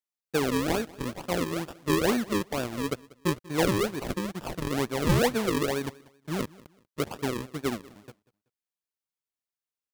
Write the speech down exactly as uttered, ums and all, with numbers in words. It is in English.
The light empowers the laser found is the only to destroy the organoid with the soul to the